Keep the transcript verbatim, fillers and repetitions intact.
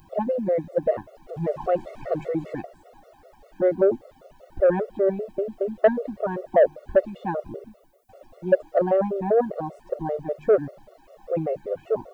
Having read the best of the quaint country trip, weirdly, their mystery seems to find hope pretty sharply, yet allowing no one else to blame their children, we may feel sure.